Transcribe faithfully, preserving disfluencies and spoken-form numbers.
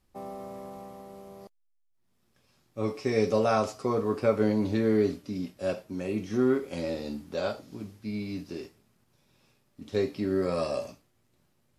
Okay, the last chord we're covering here is the F major, and that would be the, you take your uh,